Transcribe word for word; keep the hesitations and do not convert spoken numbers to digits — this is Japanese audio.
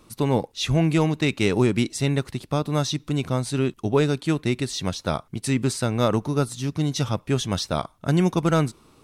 との資本業務提携及び戦略的パートナーシップに関する覚書を締結しました。三井物産がろくがつじゅうくにち発表しました。アニモカブランズ